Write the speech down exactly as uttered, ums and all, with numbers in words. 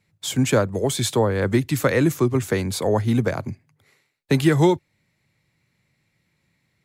synes jeg, at vores historie er vigtig for alle fodboldfans over hele verden. Den giver håb